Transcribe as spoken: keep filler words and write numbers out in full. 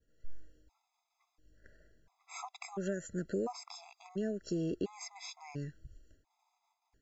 Шутки ужасно плоские, мелкие и смешные.